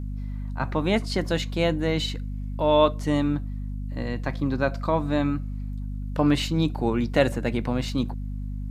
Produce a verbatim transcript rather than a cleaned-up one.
A powiedzcie coś kiedyś o tym y, takim dodatkowym pomyślniku, literce takiej pomyślniku.